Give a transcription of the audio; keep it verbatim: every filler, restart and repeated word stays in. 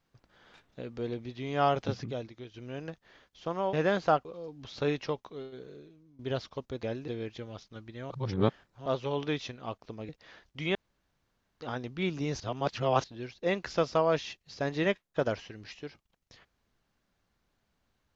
E, böyle bir dünya Hı haritası hı. geldi gözümün önüne. Sonra o- nedense ak- bu sayı çok e, biraz kopya geldi de vereceğim aslında bir ama boş Güzel. az olduğu için aklıma geldi. Dünya hani bildiğin savaş bahsediyoruz. En kısa savaş sence ne kadar sürmüştür?